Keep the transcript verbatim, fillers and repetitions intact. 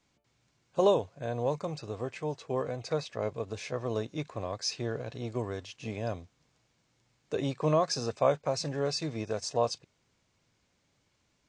Hello, and welcome to the virtual tour and test drive of the Chevrolet Equinox here at Eagle Ridge G M. The Equinox is a five passenger S U V that slots